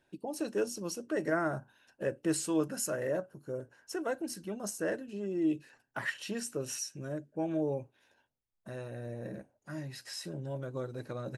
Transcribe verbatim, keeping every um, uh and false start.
E com certeza, se você pegar é, pessoas dessa época, você vai conseguir uma série de artistas, né? Como. É... Ai, esqueci o nome agora daquela.